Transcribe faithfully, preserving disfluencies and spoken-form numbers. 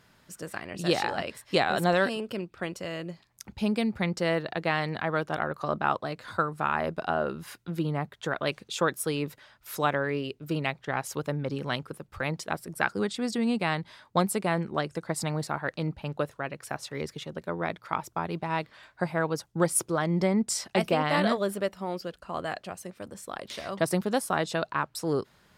designers that yeah. she likes. Yeah, another pink and printed. Pink and printed. Again, I wrote that article about like her vibe of V-neck, like short sleeve, fluttery V-neck dress with a midi length with a print. That's exactly what she was doing again. Once again, like the christening, we saw her in pink with red accessories because she had like a red crossbody bag. Her hair was resplendent again. I think that Elizabeth Holmes would call that dressing for the slideshow. Dressing for the slideshow, absolutely.